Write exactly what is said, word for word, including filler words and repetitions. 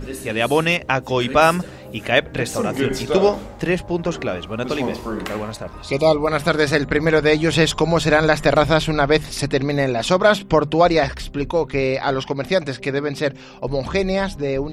de Abone, Acoipam y CAEP Restauración, y tuvo tres puntos claves. Bonet Oliver, ¿qué tal? Buenas tardes. ¿Qué tal? Buenas tardes. El primero de ellos es cómo serán las terrazas una vez se terminen las obras. Portuaria explicó que a los comerciantes que deben ser homogéneas, de un